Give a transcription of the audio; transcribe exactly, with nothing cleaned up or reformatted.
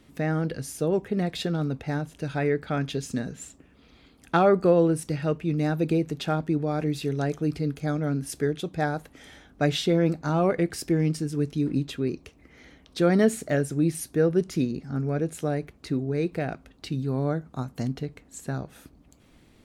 found a soul connection on the path to higher consciousness. Our goal is to help you navigate the choppy waters you're likely to encounter on the spiritual path by sharing our experiences with you each week. Join us as we spill the tea on what it's like to wake up to your authentic self.